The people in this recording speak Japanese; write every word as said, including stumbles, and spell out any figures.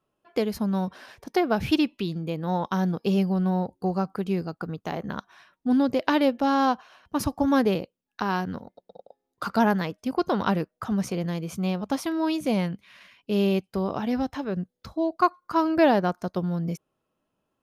てるその、例えばフィリピンでの、あの、英語の語学留学みたいなものであれば、ま、そこまで、あの、かからないっていうこともあるかもしれないですね。私も以前、えっと、あれは多分とおかかんぐらいだったと思うんです。